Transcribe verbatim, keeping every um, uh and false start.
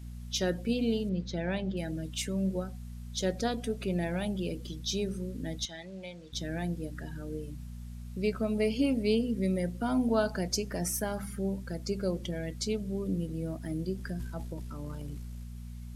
cha pili ni cha rangi ya machungwa, cha tatu kina rangi ya kijivu na cha nne ni cha rangi ya kahawia. Vikombe hivi vimepangwa katika safu katika utaratibu nilioandika hapo awali.